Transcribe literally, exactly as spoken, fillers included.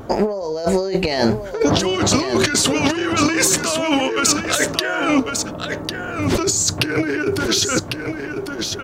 Roll a level again. George Lucas will re-release Star Wars again! Again! The skinny edition!